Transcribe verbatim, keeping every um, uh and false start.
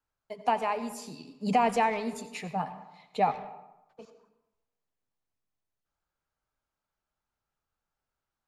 大家一起一大家人一起吃饭，这样。